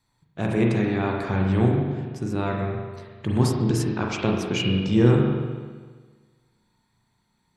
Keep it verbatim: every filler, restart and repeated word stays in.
erwähnt er ja Carl Jung, zu sagen: „Du musst 'n bisschen Abstand zwischen dir“